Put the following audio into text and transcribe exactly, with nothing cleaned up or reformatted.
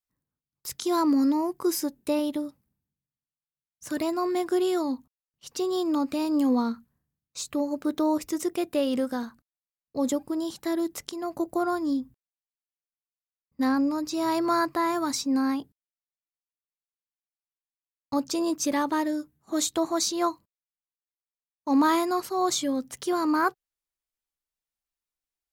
月は物多く吸っている。それの巡りを七人の天女はしとうぶとし続けているが、お辱に浸る月の心に何の慈愛も与えはしない。落ちに散らばる星と星よ。お前の宗主を月は待っ